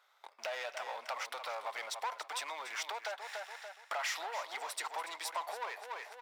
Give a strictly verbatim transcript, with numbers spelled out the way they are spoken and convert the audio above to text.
До этого он там что-то во время спорта потянул или что-то. Прошло, его с тех пор не беспокоит.